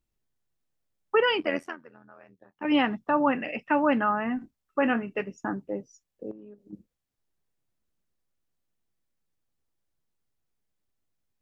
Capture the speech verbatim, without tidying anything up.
Fueron interesantes los noventa. Está bien, está bueno, está bueno, ¿eh? Fueron interesantes, te digo.